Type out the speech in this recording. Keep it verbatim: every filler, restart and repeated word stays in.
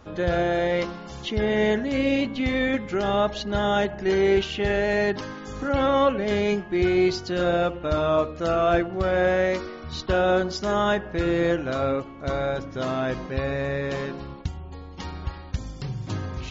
day. Chilly dewdrops nightly shed, prowling beast about thy way. Stones thy pillow, earth thy bed.